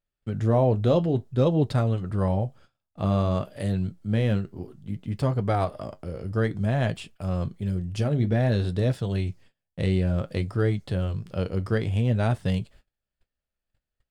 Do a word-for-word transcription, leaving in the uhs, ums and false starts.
limit draw, double double time limit draw. Uh, and man, you, you talk about a, a great match. Um, you know, Johnny B. Bad is definitely a uh, a great um, a, a great hand, I think.